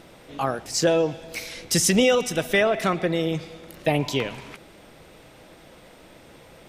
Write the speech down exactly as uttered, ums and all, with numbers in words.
arc. So to Sunil, to the Fela company, thank you.